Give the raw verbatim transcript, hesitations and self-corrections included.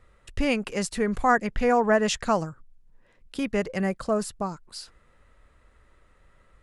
Pink is to impart a pale reddish color. Keep it in a close box.